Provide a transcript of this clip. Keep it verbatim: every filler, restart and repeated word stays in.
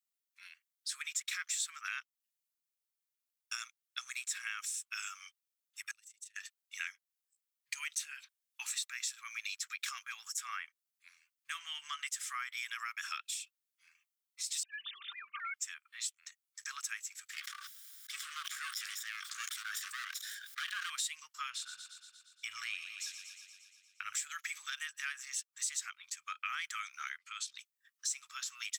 Mm. So we need to capture some of that, um, and we need to have um, the ability to, you know, go into office spaces when we need to, but it can't be all the time. Mm. No more Monday to Friday in a rabbit hutch. Mm. It's just it's debilitating for people. People are not productive if they're working in those environments. I don't know a single person in Leeds, and I'm sure there are people that this, this is happening to, but I don't know personally a single person in Leeds